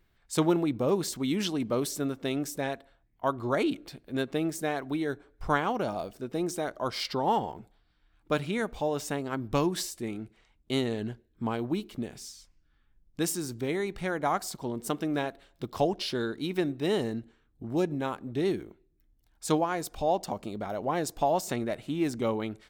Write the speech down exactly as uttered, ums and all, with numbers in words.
So when we boast, we usually boast in the things that are great and the things that we are proud of, the things that are strong. But here Paul is saying, I'm boasting in my weakness. This is very paradoxical and something that the culture, even then, would not do. So why is Paul talking about it? Why is Paul saying that he is going